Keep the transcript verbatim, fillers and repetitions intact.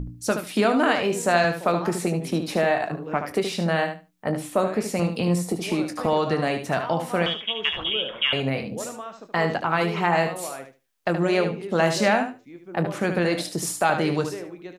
So Fiona is a focusing teacher and practitioner and focusing institute coordinator offering trainings. And I had a real pleasure and privilege to study with